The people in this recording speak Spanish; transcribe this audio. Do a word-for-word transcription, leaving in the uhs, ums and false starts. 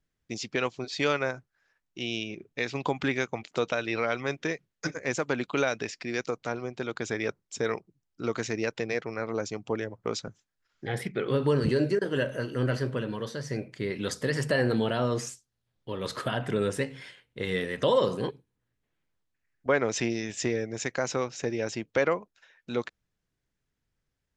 principio no funciona y es un complica con- total y realmente esa película describe totalmente lo que sería ser, lo que sería tener una relación poliamorosa. Ah, sí, pero eh, bueno, yo entiendo que la, la- una relación poliamorosa es en que los tres están enamorados, o los cuatro, no sé, eh, de todos, ¿no? Bueno, sí, sí, en ese caso sería así, pero lo